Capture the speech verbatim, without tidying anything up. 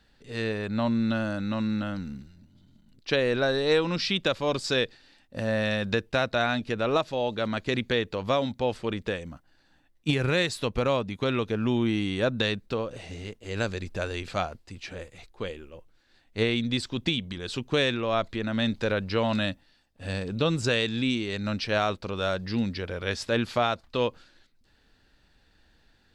eh, non, non cioè la, è un'uscita forse eh, dettata anche dalla foga, ma che, ripeto, va un po' fuori tema. Il resto però di quello che lui ha detto è, è la verità dei fatti, cioè è quello, è indiscutibile, su quello ha pienamente ragione eh, Donzelli e non c'è altro da aggiungere. Resta il fatto